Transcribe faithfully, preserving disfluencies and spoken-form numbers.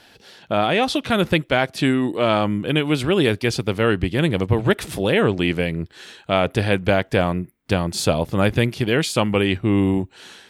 Uh, I also kind of think back to, um, and it was really, I guess, at the very beginning of it, but Ric Flair leaving uh, to head back down down south, and I think there's somebody who